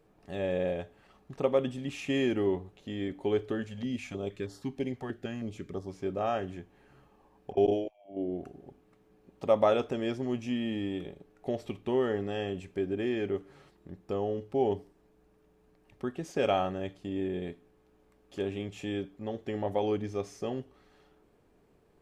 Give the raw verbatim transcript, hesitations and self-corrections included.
é, um trabalho de lixeiro, que coletor de lixo, né, que é super importante para a sociedade, ou trabalho até mesmo de construtor, né, de pedreiro. Então, pô, por que será, né, que, que a gente não tem uma valorização